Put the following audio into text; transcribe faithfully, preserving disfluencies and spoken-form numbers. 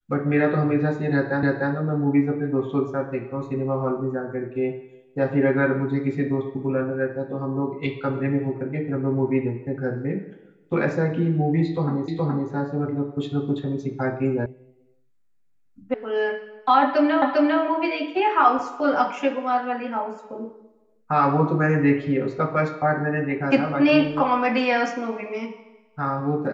But मेरा तो हमेशा से ये रहता है रहता है ना, मैं मूवीज अपने दोस्तों के साथ देखता हूँ सिनेमा हॉल में जा करके। या फिर अगर मुझे किसी दोस्त को बुलाना रहता है तो हम लोग एक कमरे में होकर के फिर हम लोग मूवी देखते हैं घर में। तो ऐसा है कि मूवीज तो हमेशा से मतलब कुछ ना कुछ हमें सिखा के ही जाती बिल्कुल। और तुमने तुमने वो मूवी देखी है हाउसफुल, अक्षय कुमार वाली हाउसफुल? है। हाँ वो तो मैंने देखी है, उसका फर्स्ट पार्ट मैंने देखा था, कितनी बाकी। कॉमेडी है उस मूवी में। हाँ वो तो